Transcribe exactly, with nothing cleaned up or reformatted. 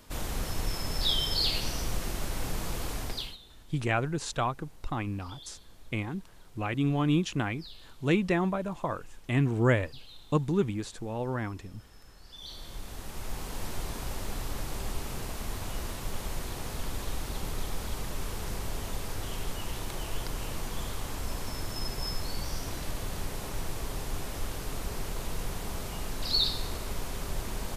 He gathered a stalk of pine knots and, lighting one each night, lay down by the hearth and read, oblivious to all around him.